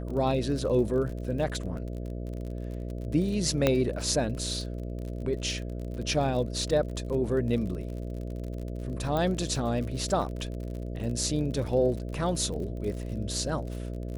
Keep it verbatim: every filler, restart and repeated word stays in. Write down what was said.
rises over the next one. These made ascents, which the child stepped over nimbly. From time to time he stopped, and seemed to hold counsel with himself,